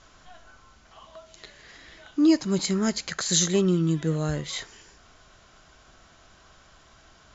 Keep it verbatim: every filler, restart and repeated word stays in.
нет в математике к сожалению не убиваюсь